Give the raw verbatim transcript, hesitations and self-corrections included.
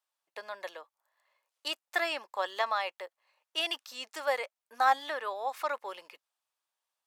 കിട്ടുന്നുണ്ടല്ലോ. ഇത്രയും കൊല്ലമായിട്ട് എനിക്ക് ഇതുവരെ നല്ലൊരു ഓഫർ പോലും കിട്ടി